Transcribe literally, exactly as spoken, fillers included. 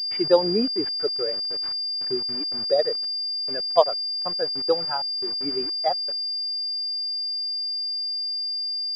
actually don't need these crypto anchors to be embedded in a product. Sometimes you don't have to really add them.